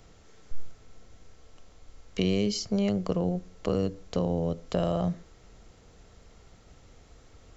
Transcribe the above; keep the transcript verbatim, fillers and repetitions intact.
песни группы тото